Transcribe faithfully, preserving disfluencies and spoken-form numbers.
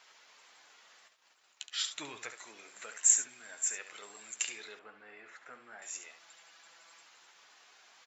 Что такое вакцинация, пролонгированная эвтаназия?